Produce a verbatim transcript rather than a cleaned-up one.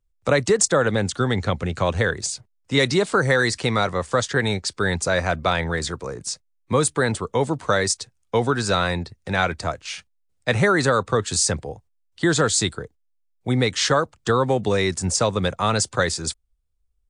But I did start a men's grooming company called Harry's. The idea for Harry's came out of a frustrating experience I had buying razor blades. Most brands were overpriced, overdesigned, and out of touch. At Harry's, our approach is simple. Here's our secret. We make sharp, durable blades and sell them at honest prices